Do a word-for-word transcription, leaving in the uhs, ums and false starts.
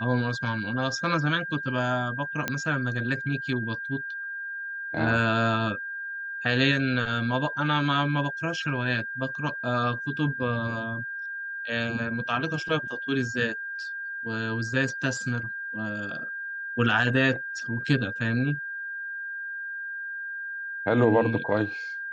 أول مرة أسمع عنه. أنا أصلا أنا زمان كنت ب- بقرأ مثلا مجلات ميكي وبطوط. اه. آه حاليا آه، ما ب... أنا ما, ما بقرأش روايات، بقرأ آه كتب آه آه متعلقة شوية بتطوير الذات و- وإزاي أستثمر و- والعادات وكده، فاهمني؟ حلو برضو، يعني كويس.